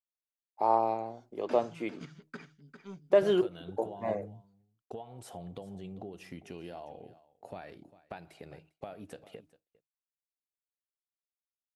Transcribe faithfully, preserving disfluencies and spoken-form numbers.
它有段距离，但是可能光光从东京过去就要快半天嘞，快要一整天。